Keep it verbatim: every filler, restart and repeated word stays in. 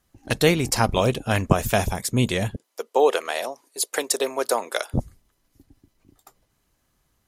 A daily tabloid owned by Fairfax Media, the "Border Mail" is printed in Wodonga.